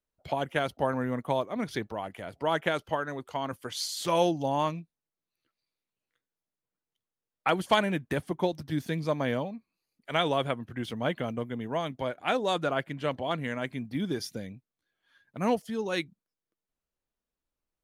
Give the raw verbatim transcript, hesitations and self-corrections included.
podcast partner, what do you want to call it? I'm going to say broadcast. Broadcast partner with Connor for so long. I was finding it difficult to do things on my own. And I love having producer Mike on, don't get me wrong, but I love that I can jump on here and I can do this thing. And I don't feel like